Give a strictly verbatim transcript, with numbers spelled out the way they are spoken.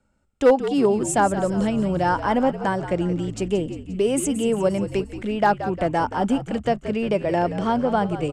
Tokyo ಸಾವಿರದ ಒಂಬೈನೂರ ಅರವತ್ನಾಲ್ಕರಿಂದೀಚೆಗೆ ಬೇಸಿಗೆ ಒಲಿಂಪಿಕ್ ಕ್ರೀಡಾಕೂಟದ ಅಧಿಕೃತ ಕ್ರೀಡೆಗಳ ಭಾಗವಾಗಿದೆ.